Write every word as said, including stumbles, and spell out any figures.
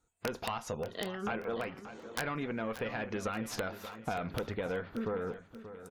It's possible. I, like, I don't even know if they had design stuff um, put together for. for